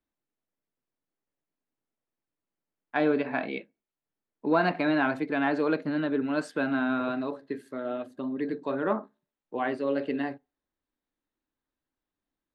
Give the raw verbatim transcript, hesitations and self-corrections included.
أيوه دي حقيقة. وأنا كمان على فكرة أنا عايز أقول لك إن أنا بالمناسبة أنا أنا أختي في في تمريض القاهرة، وعايز أقول لك إنها